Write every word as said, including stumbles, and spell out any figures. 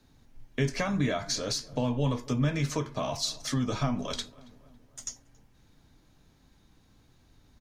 It can be accessed by one of the many footpaths through the hamlet.